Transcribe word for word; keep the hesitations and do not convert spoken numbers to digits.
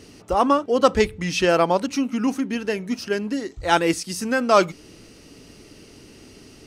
Ama o da pek bir işe yaramadı çünkü Luffy birden güçlendi. Yani eskisinden daha